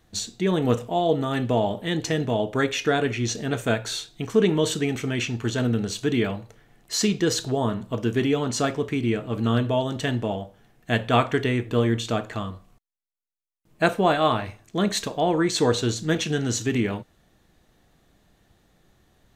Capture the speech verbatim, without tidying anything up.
dealing with all nine ball and ten ball brake strategies and effects, including most of the information presented in this video, see Disc one of the Video Encyclopedia of nine ball and ten ball at D R Dave Billiards dot com. F Y I, links to all resources mentioned in this video